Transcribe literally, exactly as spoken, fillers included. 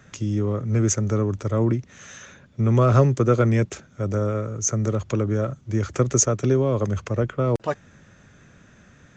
کې یو نوې سندره ورته راوړي. نو ما هم په دغه نیت د سندره خپل بیا د اختر ته ساتلې وه، هغه مې خپره کړه.